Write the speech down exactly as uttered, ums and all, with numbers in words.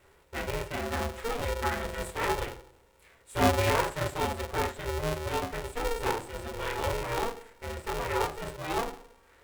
that these are not truly part of this family. So we ask ourselves the question, what concerns us? Is it my own will? Is it someone else's will?